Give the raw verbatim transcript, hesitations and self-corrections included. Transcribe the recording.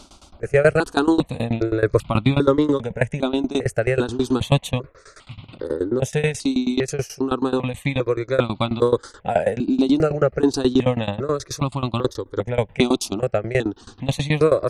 Decía Bernat Canut en el postpartido del domingo que prácticamente estarían las mismas ocho. Eh, no sé si eso es un arma de doble filo, porque claro, cuando eh, leyendo alguna prensa de Girona, no, es que solo fueron con ocho, pero claro, ¿qué ocho, no? También, no sé si os, os